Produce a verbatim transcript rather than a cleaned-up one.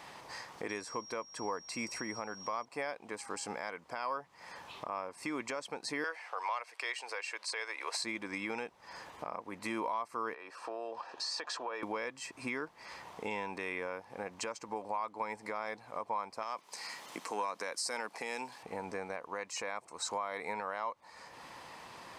It is hooked up to our T three hundred Bobcat just for some added power. Uh, a few adjustments here, or modifications I should say, that you'll see to the unit. Uh, we do offer a full six-way wedge here and a, uh, an adjustable log length guide up on top. You pull out that center pin and then that red shaft will slide in or out.